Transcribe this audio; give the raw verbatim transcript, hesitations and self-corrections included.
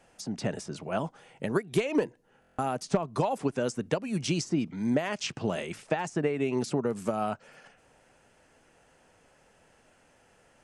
some tennis as well. And Rick Gehman uh, to talk golf with us, the W G C Match Play. Fascinating sort of uh,